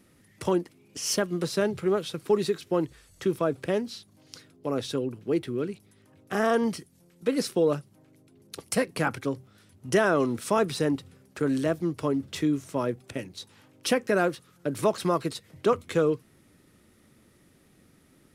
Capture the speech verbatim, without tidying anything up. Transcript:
point seven percent, pretty much, so forty-six point two five pence. One I sold way too early. And biggest faller, Tech Capital, down five percent to eleven point two five pence. Check that out at vox markets dot co.